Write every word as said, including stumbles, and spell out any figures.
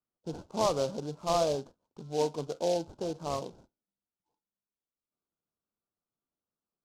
His father had been hired to work on the old State House.